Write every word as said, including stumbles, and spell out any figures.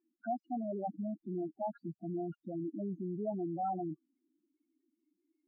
Koska ne olivat muuttuneet kaksista miesten, löysin pienen vaalean